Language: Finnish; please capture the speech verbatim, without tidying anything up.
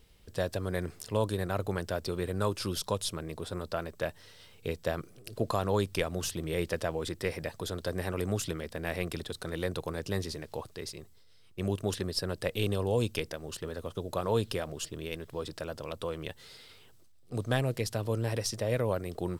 Tämä tämmöinen looginen argumentaatiovirhe, no true Scotsman, niin kuin sanotaan, että, että kukaan oikea muslimi ei tätä voisi tehdä, kun sanotaan, että nehän oli muslimeita, nämä henkilöt, jotka ne lentokoneet lensi sinne kohteisiin. Niin muut muslimit sanoivat, että ei ne ollut oikeita muslimeita, koska kukaan oikea muslimi ei nyt voisi tällä tavalla toimia. Mutta mä en oikeastaan voi nähdä sitä eroa niin kuin